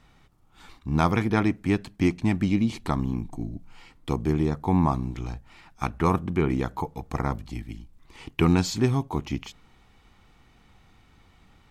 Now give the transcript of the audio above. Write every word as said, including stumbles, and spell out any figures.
Navrch dali pět pěkně bílých kamínků, to byly jako mandle a dort byl jako opravdivý. Donesli ho kočičce